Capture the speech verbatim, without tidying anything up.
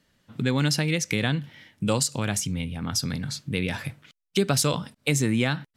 de Buenos Aires, que eran dos horas y media más o menos de viaje. ¿Qué pasó? Ese día